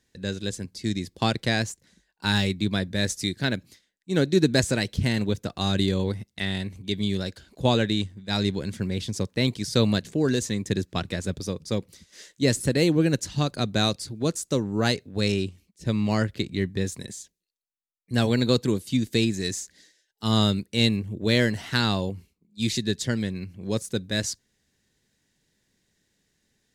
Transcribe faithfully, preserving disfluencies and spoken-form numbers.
does listen to these podcasts. I do my best to kind of, you know, do the best that I can with the audio and giving you like quality, valuable information. So thank you so much for listening to this podcast episode. So yes, today we're going to talk about what's the right way to market your business. Now we're going to go through a few phases um, in where and how you should determine what's the best